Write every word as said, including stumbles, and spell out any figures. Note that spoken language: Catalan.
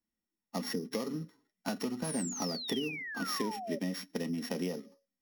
Al seu torn, atorgaren a l'actriu els seus primers premis Ariel.